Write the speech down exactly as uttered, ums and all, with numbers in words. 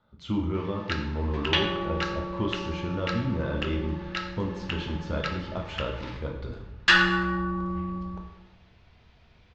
Zuhörer den Monolog als akustische Lawine erleben und zwischenzeitlich abschalten könnte.